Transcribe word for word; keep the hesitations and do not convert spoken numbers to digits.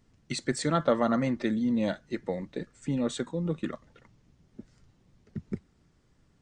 Ispezionata vanamente linea e ponte fino al secondo chilometro.